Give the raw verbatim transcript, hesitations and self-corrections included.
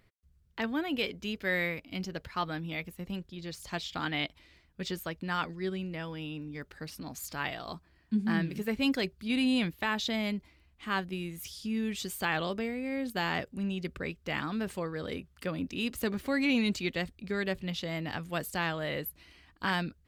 I want to get deeper into the problem here because I think you just touched on it, which is like not really knowing your personal style. Mm-hmm. Um, because I think like beauty and fashion have these huge societal barriers that we need to break down before really going deep. So before getting into your def- your definition of what style is, um,